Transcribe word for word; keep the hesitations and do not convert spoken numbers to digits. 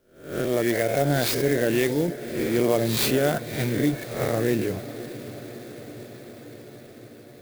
La bigatana Esther Gallego i el valencià Enric Rabello.